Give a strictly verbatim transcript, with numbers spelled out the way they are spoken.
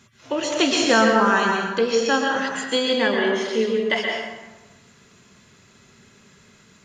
Wrth deithio ymlaen, daethom at dŷ newydd rhyw degawd yn ôl.